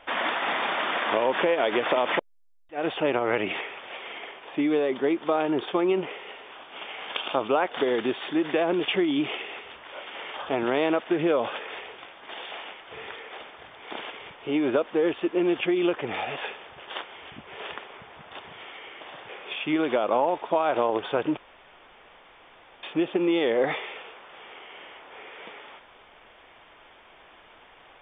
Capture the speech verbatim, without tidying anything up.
Okay, I guess I'll try out of sight already. See where that grapevine is swinging? A black bear just slid down the tree and ran up the hill. He was up there sitting in the tree looking at it. Sheila got all quiet all of a sudden, sniffing the air.